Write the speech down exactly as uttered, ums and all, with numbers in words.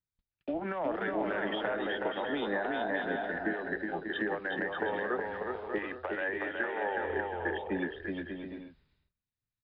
Uno, regularizar la economía en el sentido que funcione mejor, y para ello este,